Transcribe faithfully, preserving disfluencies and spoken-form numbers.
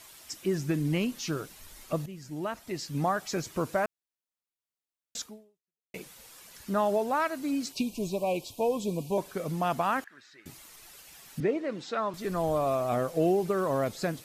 is the nature of these leftist Marxist professors in school today. Now, a lot of these teachers that I expose in the book of Mobocracy, they themselves, you know, uh, are older or have since